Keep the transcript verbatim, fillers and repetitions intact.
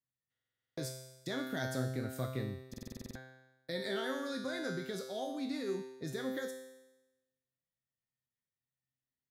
Because Democrats aren't going to fucking... And, and I don't really blame them, because all we do is Democrats